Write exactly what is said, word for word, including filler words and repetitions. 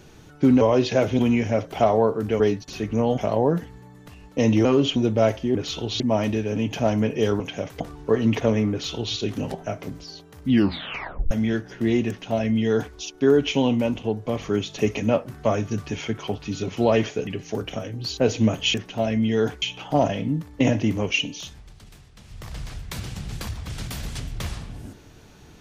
who noise happens when you have power or delayed signal power, and you knows when the back of your missiles reminded any time an air won't have power or incoming missile signal happens. Your time, your creative time, your spiritual and mental buffer is taken up by the difficulties of life that need four times as much of time, your time and emotions.